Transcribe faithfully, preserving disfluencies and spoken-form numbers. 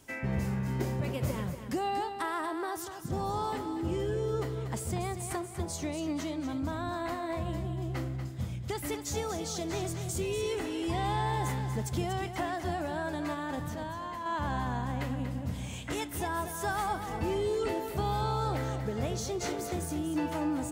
Break it down. Girl, I must warn you, I sense something strange in my mind. The situation is serious. Let's cure it, cause we're running out of time. It's all so beautiful. Relationships, they seem from the